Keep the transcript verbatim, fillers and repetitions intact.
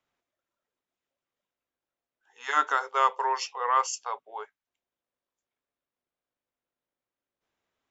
Я когда прошлый раз с тобой